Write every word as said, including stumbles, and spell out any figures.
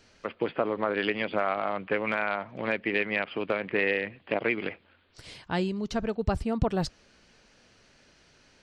respuesta a los madrileños a, ante una, una epidemia absolutamente terrible. Hay mucha preocupación por las